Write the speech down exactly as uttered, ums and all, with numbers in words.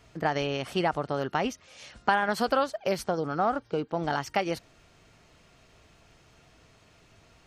de gira por todo el país. Para nosotros es todo un honor que hoy ponga las calles